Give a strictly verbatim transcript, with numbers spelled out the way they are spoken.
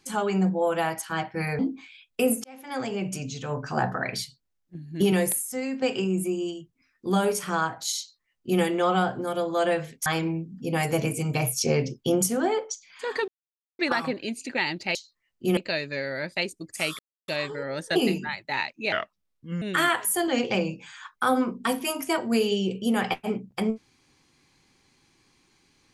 toe in the water type of is definitely a digital collaboration. Mm-hmm. You know, super easy, low touch, you know, not a not a lot of time, you know, that is invested into it. So it could be like um, an Instagram take, you know, takeover or a Facebook takeover or something like that. Yeah. Mm. Absolutely. Um, I think that we, you know, and and